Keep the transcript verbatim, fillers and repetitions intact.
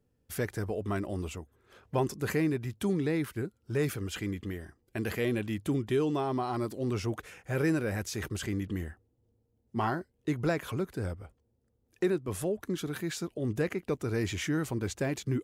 effect hebben op mijn onderzoek. Want degenen die toen leefden, leven misschien niet meer. En degenen die toen deelnamen aan het onderzoek, herinneren het zich misschien niet meer. Maar ik blijk geluk te hebben. In het bevolkingsregister ontdek ik dat de rechercheur van destijds nu